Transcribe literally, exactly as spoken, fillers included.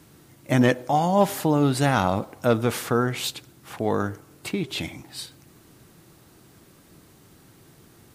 And it all flows out of the first four teachings.